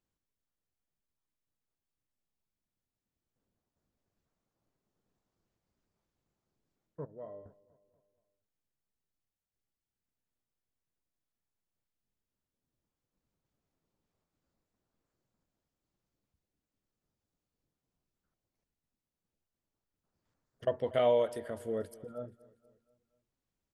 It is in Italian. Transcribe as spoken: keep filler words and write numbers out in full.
Oh, wow. Troppo caotica forse. Eh.